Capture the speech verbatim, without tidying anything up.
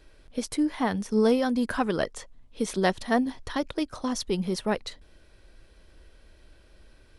His two hands lay on the coverlet, his left hand tightly clasping his right.